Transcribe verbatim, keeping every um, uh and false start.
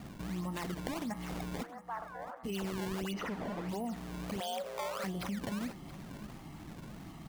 monaripurna que se observó que a los síntomas